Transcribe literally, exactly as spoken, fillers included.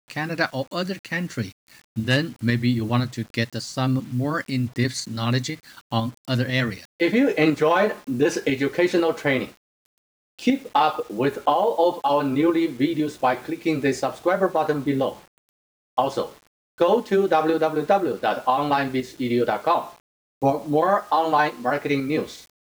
Canada or other country, then maybe you wanted to get some more in-depth knowledge on other areas. If you enjoyed this educational training, keep up with all of our newly videos by clicking the subscriber button below. Also, go to w w w dot online biz edu dot com for more online marketing news.